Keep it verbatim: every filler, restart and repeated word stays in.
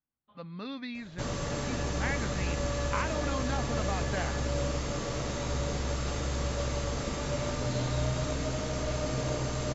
The movies and magazines, I don't know nothing about that.